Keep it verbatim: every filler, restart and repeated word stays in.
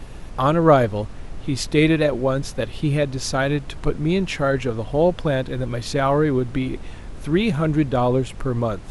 On arrival, he stated at once that he had decided to put me in charge of the whole plant and that my salary would be three hundred dollars per month.